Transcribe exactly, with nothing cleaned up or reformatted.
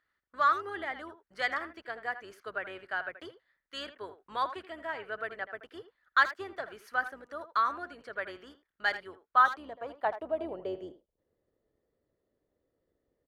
వాంగ్మూలాలు జనాంతికంగా తీసుకోబడేవి కాబట్టి తీర్పు మౌఖికంగా ఇవ్వబడినప్పటికీ అత్యంత విశ్వాసముతో ఆమోదించబడేది మరియు పార్టీలపై కట్టుబడి ఉండేది.